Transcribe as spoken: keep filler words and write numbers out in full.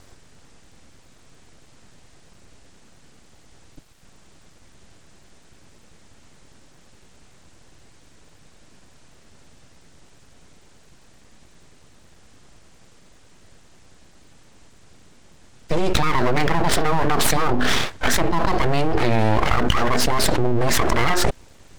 Sí, claro, también creo que es una buena opción. Hace poco también, eh, habrá sido hace como un mes atrás,